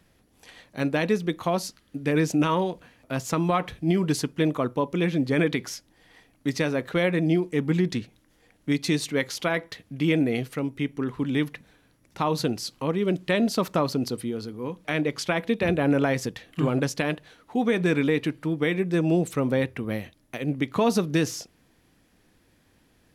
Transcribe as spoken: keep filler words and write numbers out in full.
And that is because there is now a somewhat new discipline called population genetics, which has acquired a new ability, which is to extract D N A from people who lived thousands or even tens of thousands of years ago and extract it and analyze it to mm. understand who were they related to, where did they move from where to where. And because of this,